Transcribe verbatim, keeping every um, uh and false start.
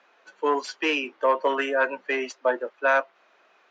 Full speed, totally unfazed by the flap.